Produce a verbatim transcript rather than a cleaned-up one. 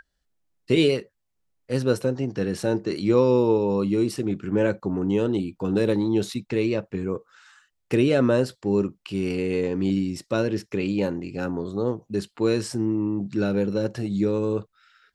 Sí, es bastante interesante. Yo, yo hice mi primera comunión y cuando era niño sí creía, pero creía más porque mis padres creían, digamos, ¿no? Después, mm, la verdad, yo